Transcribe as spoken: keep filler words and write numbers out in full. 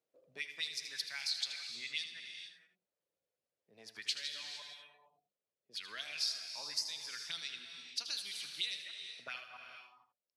big things in this passage like communion and his betrayal, his arrest, all these things that are coming. And sometimes we forget about